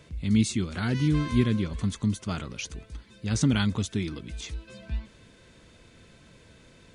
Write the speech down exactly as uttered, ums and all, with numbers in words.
emisiju o radiju i radiofonskom stvaralaštvu. Ja sam Ranko Stojilović.